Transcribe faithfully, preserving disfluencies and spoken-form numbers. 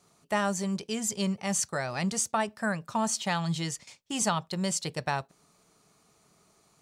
thousand dollars is in escrow, and despite current cost challenges, he's optimistic about